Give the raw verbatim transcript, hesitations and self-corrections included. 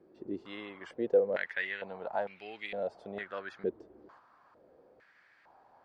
die ich je gespielt habe in meiner Karriere, nur mit einem Bogey. Das Turnier, glaube ich, mit